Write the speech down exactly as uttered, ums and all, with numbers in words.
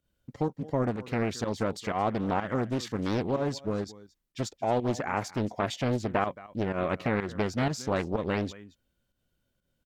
important part of a carrier sales rep's job, and my, or at least for me it was, was just always asking questions about, you know, a carrier's business, like what lanes